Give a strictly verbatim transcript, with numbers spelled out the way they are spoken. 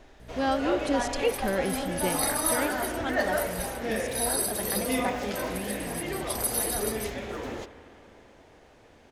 Well, you just take her if you dare. During his convalescence, he is told of an unexpected green